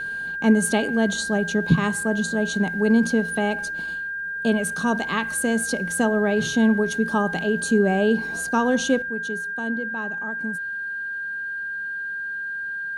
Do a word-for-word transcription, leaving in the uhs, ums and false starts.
And the state legislature passed legislation that went into effect, and it's called the Access to Acceleration, which we call the A two A scholarship, which is funded by the Arkansas